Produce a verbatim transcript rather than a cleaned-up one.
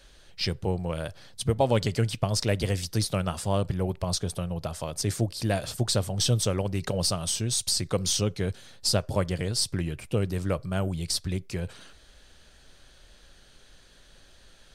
Je sais pas, moi, tu peux pas avoir quelqu'un qui pense que la gravité, c'est une affaire, puis l'autre pense que c'est une autre affaire. Il faut, qu'il a, faut que ça fonctionne selon des consensus, puis c'est comme ça que ça progresse. Puis il y a tout un développement où il explique que